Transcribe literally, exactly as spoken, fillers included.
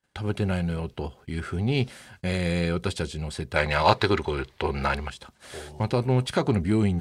食べてないのよというふうに、えー、私たちの世帯に上がってくることになりました。またあの近くの病院